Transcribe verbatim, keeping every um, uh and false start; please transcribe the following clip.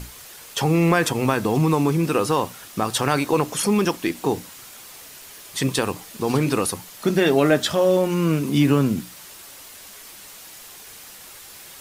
정말 정말 너무너무 힘들어서 막 전화기 꺼놓고 숨은 적도 있고 진짜로 너무 힘들어서. 근데 원래 처음 일은